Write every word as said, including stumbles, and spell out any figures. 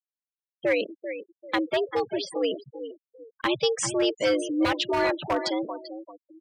Three. I'm thankful for sleep. I think sleep is much more important